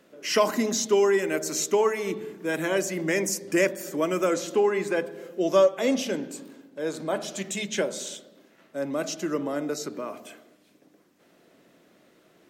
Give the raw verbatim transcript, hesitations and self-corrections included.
shocking story, and it's a story that has immense depth. One of those stories that, although ancient, has much to teach us and much to remind us about.